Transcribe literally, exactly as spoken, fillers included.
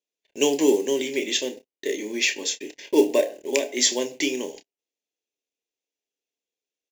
No bro, no limit this one that you wish was free. Oh but what is one thing no